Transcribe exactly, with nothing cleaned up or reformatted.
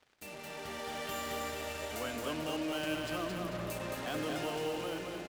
When the momentum and the moment